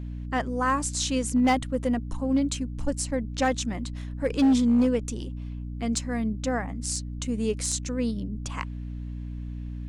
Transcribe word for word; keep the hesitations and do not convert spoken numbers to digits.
At last she is met with an opponent who puts her judgment, her ingenuity, and her endurance to the extreme test.